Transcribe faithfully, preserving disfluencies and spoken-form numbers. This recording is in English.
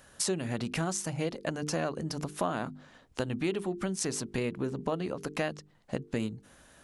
Sooner had he cast the head and the tail into the fire than a beautiful princess appeared where the body of the cat had been.